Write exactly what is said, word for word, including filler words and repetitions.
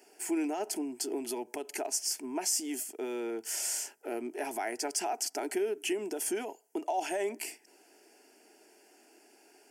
gefunden hat und unsere Podcasts massiv äh, ähm, erweitert hat. Danke, Jim, dafür. Und auch Hank.